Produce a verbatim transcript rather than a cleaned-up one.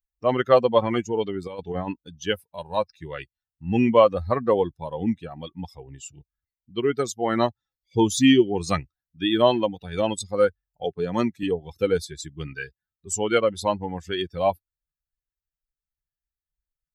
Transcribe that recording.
د امریکا د بهرنیو چارو د وزارت ویان جیف راتکی وایي موږ به د هر ډول پارونکي عمل مخه ونیسو. د رویټرز په وینا حوثي غورځنګ د ایران له متحدانو څخه دی او په یمن کې یو غښتلی سیاسي ګوند دی. د سعودي عربستان په مشرۍ ائتلاف